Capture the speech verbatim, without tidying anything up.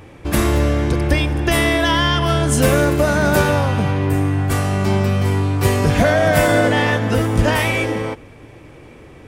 To think that I was above the hurt and the pain.